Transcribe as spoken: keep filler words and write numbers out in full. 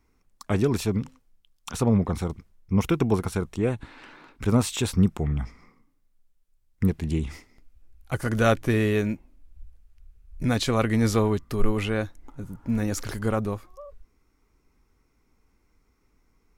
а делать самому концерт. Но что это был за концерт, я, признаться честно, не помню. Нет идей. А когда ты начал организовывать туры уже на несколько городов?